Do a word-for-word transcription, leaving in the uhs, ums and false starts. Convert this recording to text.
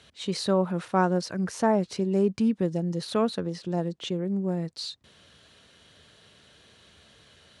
She saw her father's anxiety lay deeper than the source of his letter-cheering words.